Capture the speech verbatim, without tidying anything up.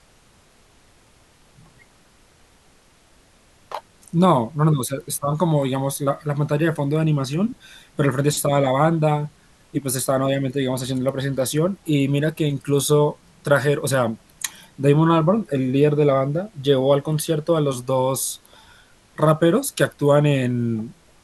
No, no, no, no, o sea, estaban como, digamos, la, la pantalla de fondo de animación, pero al frente estaba la banda y pues estaban obviamente, digamos, haciendo la presentación y mira que incluso trajeron, o sea, Damon Albarn, el líder de la banda, llevó al concierto a los dos raperos que actúan en,